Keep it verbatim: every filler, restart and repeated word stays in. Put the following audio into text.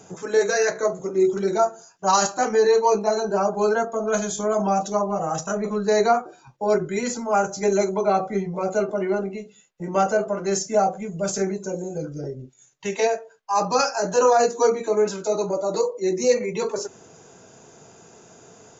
खुलेगा या कब नहीं खुलेगा। रास्ता मेरे को अंदाजा जहाँ बोल रहे हैं पंद्रह से सोलह मार्च को आपका रास्ता भी खुल जाएगा और बीस मार्च के लगभग आपकी हिमाचल परिवहन की हिमाचल प्रदेश की आपकी बसें भी चलने लग जाएगी। ठीक है, अब अदरवाइज कोई भी कमेंट्स बता दो बता दो। यदि ये वीडियो पसंद